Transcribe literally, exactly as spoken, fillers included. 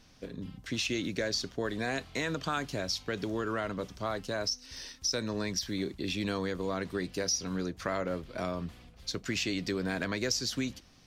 Appreciate you guys supporting that and the podcast. Spread the word around about the podcast. Send the links. We, as you know, we have a lot of great guests that I'm really proud of. Um, so appreciate you doing that. And my guest this week